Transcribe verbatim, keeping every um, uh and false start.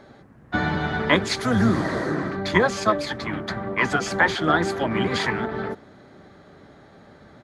Extra Lube Tear Substitute is a specialized formulation